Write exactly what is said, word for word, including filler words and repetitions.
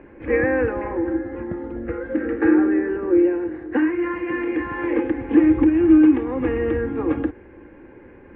Cielo, aleluya. Ay, ay, ay, ay, recuerdo el momento.